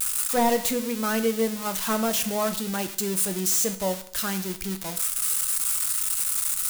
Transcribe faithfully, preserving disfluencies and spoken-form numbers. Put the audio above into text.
Gratitude reminded him of how much more he might do for these simple, kindly people.